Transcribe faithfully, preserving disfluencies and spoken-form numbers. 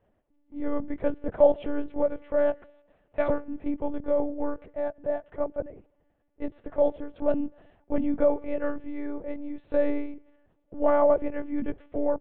You know, because the culture is what attracts certain people to go work at that company. It's the culture. It's when, when you go interview and you say, wow, I've interviewed at four